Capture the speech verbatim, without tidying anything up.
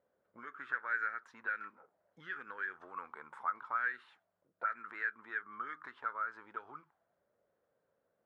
Glücklicherweise hat sie dann ihre neue Wohnung in Frankreich. Dann werden wir möglicherweise wieder Hund.